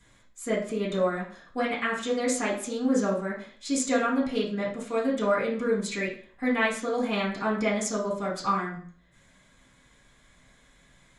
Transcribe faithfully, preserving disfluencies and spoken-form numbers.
said Theodora, when, after their sightseeing was over, she stood on the pavement before the door in Broome Street, her nice little hand on Dennis Oglethorpe's arm.